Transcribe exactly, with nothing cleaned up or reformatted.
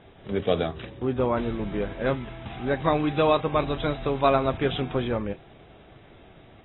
wypada. Widowa nie lubię. Ja, jak mam Widowa, to bardzo często uwalam na pierwszym poziomie.